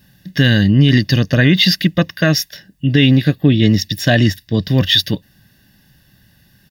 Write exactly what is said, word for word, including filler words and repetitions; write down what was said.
Это не литературоведческий подкаст, да и никакой я не специалист по творчеству